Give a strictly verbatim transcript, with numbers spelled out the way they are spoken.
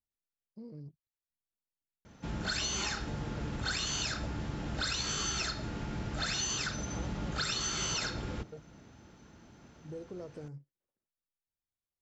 हम्म। कैसे तरीके से? हाँ हाँ, आते हैं, बिल्कुल आते हैं। बिल्कुल आते हैं।